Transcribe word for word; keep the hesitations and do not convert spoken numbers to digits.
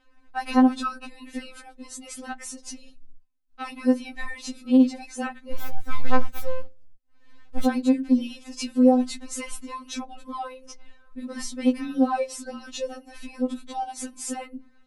I cannot argue in favor of business laxity. I know the imperative need of exactly and finality. But I do believe that if we are to possess the untroubled mind, we must make our lives larger than the field of dollars and sen,